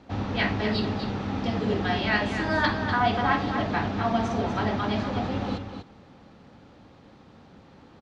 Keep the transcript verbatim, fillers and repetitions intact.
เนี่ยไปหยิบหยิบอย่างอื่นไหมอ่ะเสื้ออะไรก็ได้ที่เหมือนแบบเอามาสวมอะไรตอนนี้คือมันไม่มี